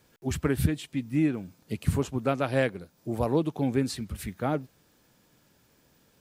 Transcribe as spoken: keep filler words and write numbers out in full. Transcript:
Os prefeitos pediram é que fosse mudada a regra. O valor do convênio simplificado